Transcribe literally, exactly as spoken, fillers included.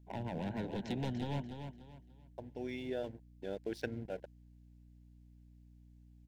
Ông học ở thành phố Hồ Chí Minh đúng không? Không, tôi uh, giờ tôi sinh tại